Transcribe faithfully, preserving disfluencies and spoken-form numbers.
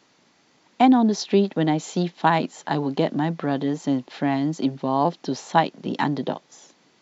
and on the street when I see fights I will get my brothers and friends involved to side the underdogs